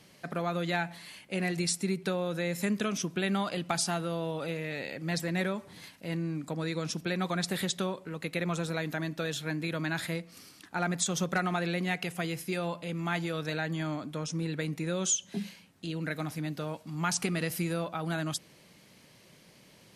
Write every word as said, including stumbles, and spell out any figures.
Aprobado ya en el distrito de Centro, en su pleno, el pasado eh, mes de enero. En, como digo, en su pleno. Con este gesto, lo que queremos desde el Ayuntamiento es rendir homenaje a la mezzosoprano madrileña que falleció en mayo del año dos mil veintidós y un reconocimiento más que merecido a una de nuestras